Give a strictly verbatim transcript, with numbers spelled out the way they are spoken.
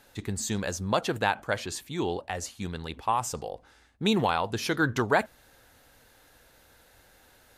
to consume as much of that precious fuel as humanly possible. Meanwhile, the sugar direct